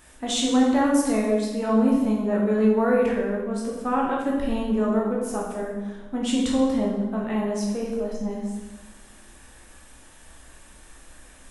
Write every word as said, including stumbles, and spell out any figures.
As she went downstairs, the only thing that really worried her was the thought of the pain Gilbert would suffer when she told him of Anna's faithlessness.